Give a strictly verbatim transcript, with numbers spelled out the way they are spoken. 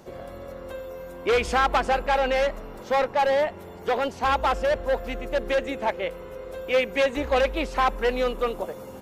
এই সাপ আসার কারণে সরকারে যখন সাপ আসে প্রকৃতিতে বেজি থাকে, এই বেজি করে কি সাপরে নিয়ন্ত্রণ করে।